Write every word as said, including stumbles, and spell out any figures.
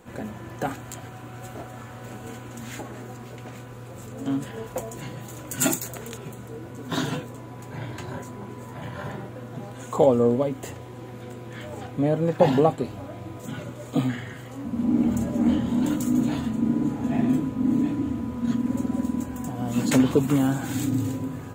Ganda. Hmm. Color white. Meron ito black eh. Ayan, sa likod niya.